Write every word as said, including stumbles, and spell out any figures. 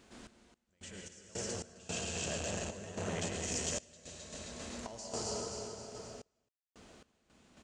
Make sure it's available. That information is checked. Also,